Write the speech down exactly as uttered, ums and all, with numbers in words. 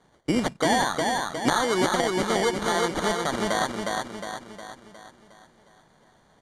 He's gone. Now you're looking at even with Harley Quinn coming back.